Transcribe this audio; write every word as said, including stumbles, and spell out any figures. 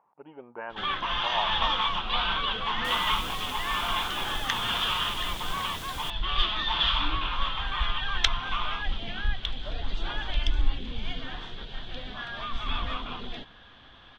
But even then, we